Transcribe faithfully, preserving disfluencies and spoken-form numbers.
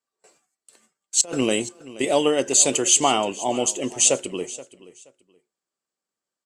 Suddenly, the elder at the center smiled almost imperceptibly.